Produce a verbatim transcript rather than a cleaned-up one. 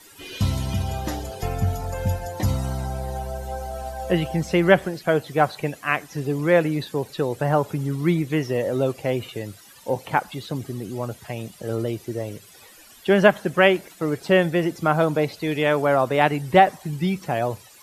As you can see, reference photographs can act as a really useful tool for helping you revisit a location or capture something that you want to paint at a later date. Join us after the break for a return visit to my home-based studio, where I'll be adding depth and detail